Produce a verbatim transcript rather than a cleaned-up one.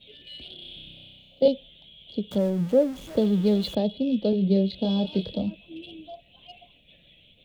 Ты типа Джой тоже девочка, Афина тоже девочка, а ты кто?